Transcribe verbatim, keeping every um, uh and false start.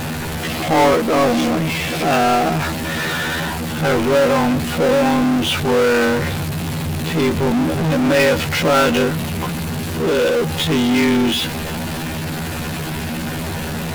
part of uh, I read on forums where people may have tried to, uh, to use